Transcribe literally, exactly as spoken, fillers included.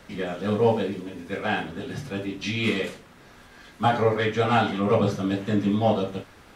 l'Europa del Mediterraneo, delle strategie macro-regionali che l'Europa sta mettendo in moto